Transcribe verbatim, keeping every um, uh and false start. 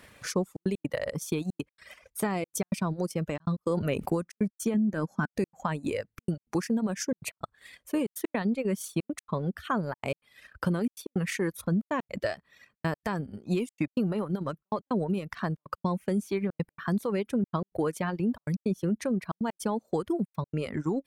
说服力的协议，再加上目前北韩和美国之间的话对话也并不是那么顺畅，所以虽然这个行程看来可能性是存在的，呃，但也许并没有那么高。但我们也看到各方分析认为，北韩作为正常国家领导人进行正常外交活动方面，如